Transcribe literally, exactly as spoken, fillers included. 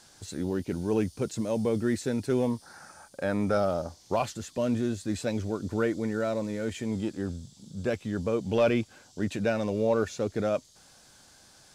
See where you could really put some elbow grease into them. And uh, Rasta sponges, these things work great when you're out on the ocean. Get your deck of your boat bloody, reach it down in the water, soak it up.